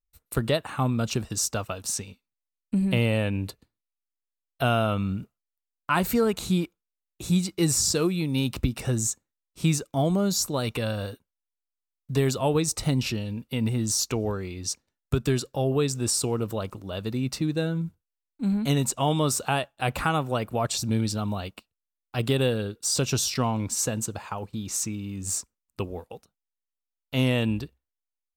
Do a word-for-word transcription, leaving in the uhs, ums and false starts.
forget how much of his stuff I've seen. Mm-hmm. And um, I feel like he he is so unique because he's almost like a, there's always tension in his stories, but there's always this sort of like levity to them. Mm-hmm. And it's almost, I, I kind of like watch his movies and I'm like, I get a such a strong sense of how he sees the world. And